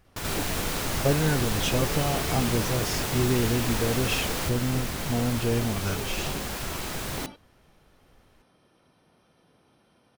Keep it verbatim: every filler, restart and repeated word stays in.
کاری نداره، چهار تا اندازه است، یه دقیقه بیدارش کنیم منم جای مادرش.